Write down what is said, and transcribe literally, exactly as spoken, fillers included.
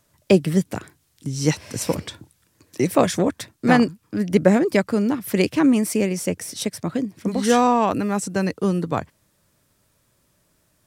Äggvita. Jättesvårt. Det är för svårt. Men ja. Det behöver inte jag kunna. För det kan min serie sex köksmaskin från Bosch. Ja, nej men alltså den är underbar.